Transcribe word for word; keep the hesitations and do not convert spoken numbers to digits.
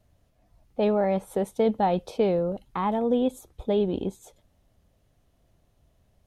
They were assisted by two Adelise Pleiades.